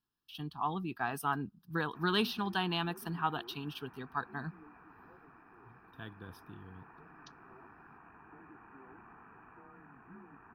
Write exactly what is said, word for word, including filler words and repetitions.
to all of you guys on real relational dynamics and how that changed with your partner. Tag Dusty.